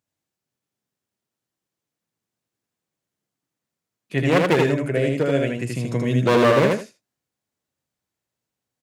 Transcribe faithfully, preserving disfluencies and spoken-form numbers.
Quería pedir un crédito de veinticinco mil dólares.